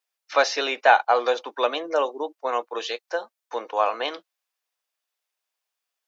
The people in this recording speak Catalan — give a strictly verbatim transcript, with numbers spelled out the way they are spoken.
Facilitar el desdoblament del grup o en el projecte, puntualment.